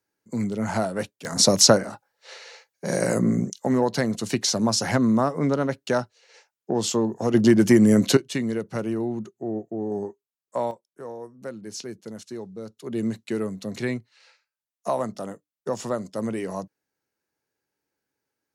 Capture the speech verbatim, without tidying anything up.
under den här veckan så att säga. Um, om jag har tänkt att fixa massa hemma under en vecka och så har det glidit in i en ty- tyngre period och, och ja, jag är väldigt sliten efter jobbet och det är mycket runt omkring. Ja, vänta nu. Jag får vänta med det jag har.